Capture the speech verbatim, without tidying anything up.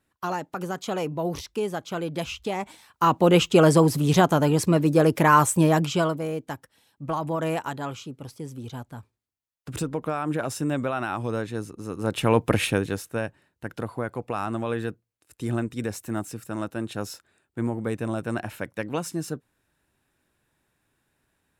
Ale pak začaly bouřky, začaly deště a po dešti lezou zvířata, takže jsme viděli krásně jak želvy, tak blavory a další prostě zvířata. To předpokládám, že asi nebyla náhoda, že z- začalo pršet, že jste tak trochu jako plánovali, že v téhle destinaci v tenhle ten čas by mohl být tenhle ten efekt. Jak vlastně se